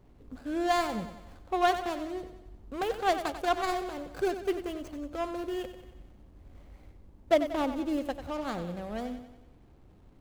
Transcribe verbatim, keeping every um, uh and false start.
เพื่อนเพราะว่าฉันไม่เคยซักเสื้อผ้าให้มันคือจริงๆฉันก็ไม่ได้เป็นแฟนที่ดีสักเท่าไหร่นะเว้ย